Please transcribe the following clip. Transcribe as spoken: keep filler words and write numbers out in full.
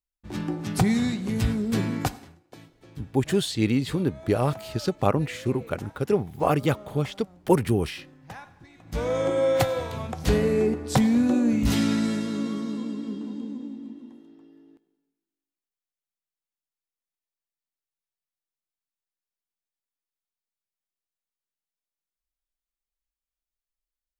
بہٕ چھس سیریز ہُنٛد بیٛاکھ حصہٕ پرُن شروع کرنہٕ خٲطرٕ واریاہ خۄش تہٕ پرجوش۔